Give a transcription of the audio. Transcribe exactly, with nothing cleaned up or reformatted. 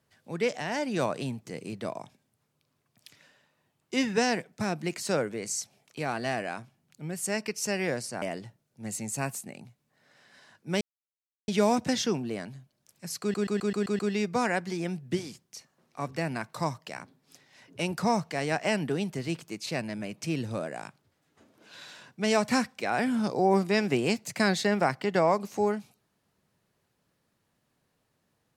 Och det är jag inte idag. U R Public Service i all ära. De är säkert seriösa med sin satsning. Men jag personligen jag skulle, skulle, skulle ju bara bli en bit av denna kaka. En kaka jag ändå inte riktigt känner mig tillhöra. Men jag tackar och vem vet, kanske en vacker dag får